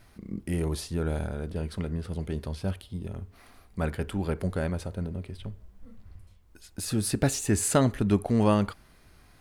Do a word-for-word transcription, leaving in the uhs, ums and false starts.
Et aussi euh, la, la direction de l'administration pénitentiaire qui, euh, malgré tout, répond quand même à certaines de nos questions. Je ne sais pas si c'est simple de convaincre.